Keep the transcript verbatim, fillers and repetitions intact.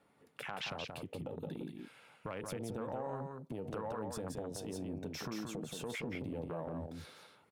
cash out capability, right? So I mean, there are, you know, there are examples in the true sort of social media realm